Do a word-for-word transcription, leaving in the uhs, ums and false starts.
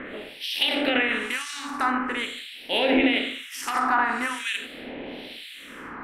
সরকারের নিয়মতান্ত্রিক অধীনে সরকারের নিয়মের